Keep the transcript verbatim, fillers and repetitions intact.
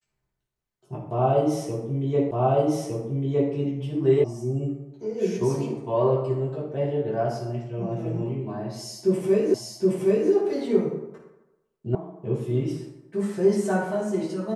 Rapaz, eu comi, rapaz, eu comi aquele de leite, Que show de isso? bola que nunca perde a graça, né? Estrogonofe é bom Uhum. demais. Tu fez? Tu fez ou pediu? Não, eu fiz. Tu fez, sabe fazer estrogonofe.